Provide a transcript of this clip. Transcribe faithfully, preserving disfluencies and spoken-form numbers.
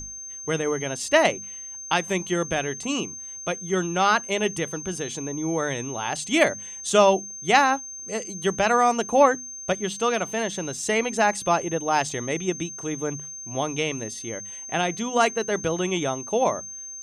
where they were going to stay. I think you're a better team, but you're not in a different position than you were in last year. So, yeah, you're better on the court, but you're still going to finish in the same exact spot you did last year. Maybe you beat Cleveland one game this year. And I do like that they're building a young core.